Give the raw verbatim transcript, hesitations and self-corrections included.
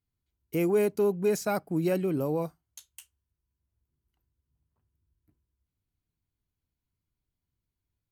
ewé tó gbé sáàkù yẹ́lò lọ́wọ́.